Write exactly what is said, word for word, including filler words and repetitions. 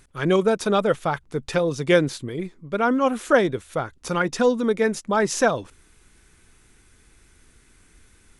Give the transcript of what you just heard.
I know that's another fact that tells against me, but I'm not afraid of facts, and I tell them against myself.